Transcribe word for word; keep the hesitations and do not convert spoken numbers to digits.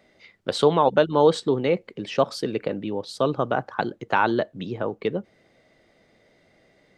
بس هم عقبال ما وصلوا هناك، الشخص اللي كان بيوصلها بقى اتعل- اتعلق بيها وكده.